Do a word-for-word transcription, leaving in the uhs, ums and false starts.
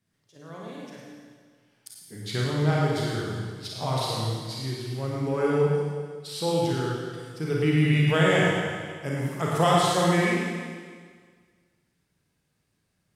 General manager. The general manager is awesome. She is one loyal soldier to the B B B brand. And across from me,